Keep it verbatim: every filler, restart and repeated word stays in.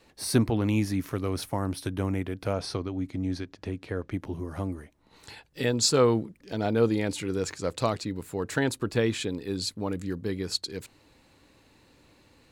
simple and easy for those farms to donate it to us so that we can use it to take care of people who are hungry. And so, and I know the answer to this because I've talked to you before, transportation is one of your biggest, if